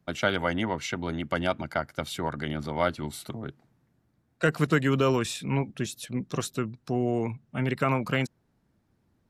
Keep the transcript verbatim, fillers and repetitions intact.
В начале войны вообще было непонятно, как это все организовать и устроить. Как в итоге удалось? Ну, то есть просто по американо-украинскому